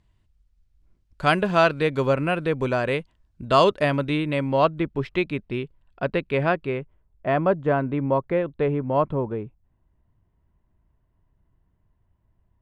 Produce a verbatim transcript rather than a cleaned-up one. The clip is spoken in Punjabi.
ਖੰਡਹਾਰ ਦੇ ਗਵਰਨਰ ਦੇ ਬੁਲਾਰੇ, ਦਾਊਦ ਅਹਿਮਦੀ ਨੇ ਮੌਤ ਦੀ ਪੁਸ਼ਟੀ ਕੀਤੀ ਅਤੇ ਕਿਹਾ ਕਿ ਅਹਿਮਦ ਜਾਨ ਦੀ ਮੌਕੇ ਉੱਤੇ ਹੀ ਮੌਤ ਹੋ ਗਈ।